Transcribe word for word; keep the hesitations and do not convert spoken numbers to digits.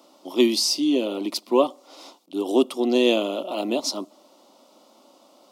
ont réussi euh, l'exploit de retourner euh, à la mer. C'est un